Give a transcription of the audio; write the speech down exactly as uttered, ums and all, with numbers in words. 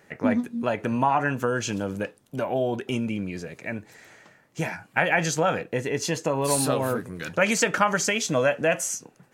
like like, mm-hmm. like the modern version of the the old indie music. And yeah, I, I just love it. it. It's just a little so more, freaking good. Like you said, conversational. That that's